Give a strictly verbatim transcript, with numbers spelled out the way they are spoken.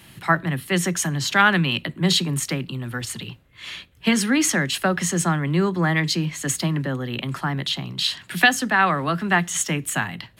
Department of Physics and Astronomy at Michigan State University. His research focuses on renewable energy, sustainability, and climate change. Professor Bauer, welcome back to Stateside.